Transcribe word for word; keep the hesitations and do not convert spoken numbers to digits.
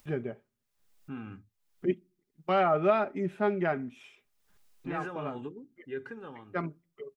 Rize'de. Hmm. Ve bayağı da insan gelmiş. Ne Ne zaman yapalım? oldu bu? Yakın zamanda.